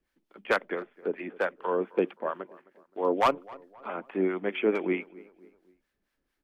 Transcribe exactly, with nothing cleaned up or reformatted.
objectives that he set for the State Department were, one, uh, to make sure that we